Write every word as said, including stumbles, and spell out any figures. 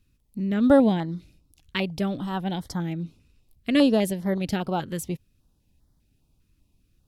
Number one, I don't have enough time. I know you guys have heard me talk about this before.